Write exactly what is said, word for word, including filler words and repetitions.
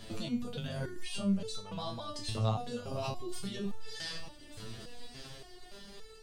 på den her ø, som, som er meget, meget desperat og har brug for hjælp.